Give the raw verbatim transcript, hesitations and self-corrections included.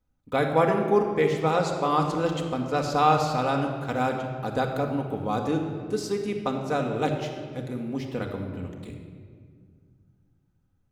گائیکواڑن کوٚر پیشواہس پانژھ لچھ پنژاہ ساس سالانہٕ خراج ادا کرنُک وعدٕ تہٕ سۭتی پنژاہ لچھ ہٮ۪کہٕ مُشت رقم دِنُک تہِ۔